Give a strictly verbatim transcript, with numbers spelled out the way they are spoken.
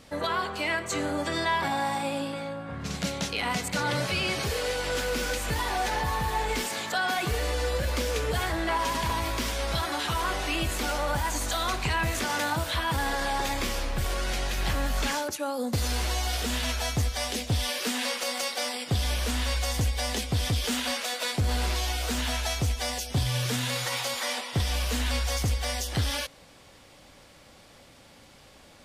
Walk into the light. Yeah, it's gonna be blue skies for you and I. But my heart beats slow as the storm carries on up high, and the clouds roll by.